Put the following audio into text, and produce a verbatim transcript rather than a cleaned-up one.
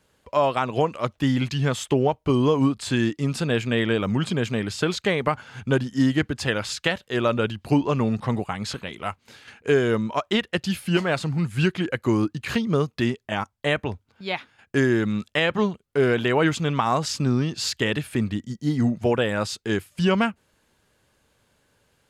at rende rundt og dele de her store bøder ud til internationale eller multinationale selskaber, når de ikke betaler skat, eller når de bryder nogle konkurrenceregler. Øhm, og et af de firmaer, som hun virkelig er gået i krig med, det er Apple. Ja. Øhm, Apple øh, laver jo sådan en meget snedig skattefinte i E U, hvor deres øh, firma